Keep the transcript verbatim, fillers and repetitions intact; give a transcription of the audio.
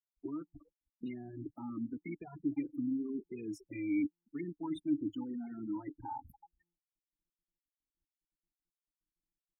work. And um, the feedback we get from you is a reinforcement that Joey and I are on the right path.